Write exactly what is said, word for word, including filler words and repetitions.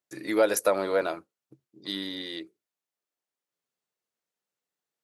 Igual está muy buena. Y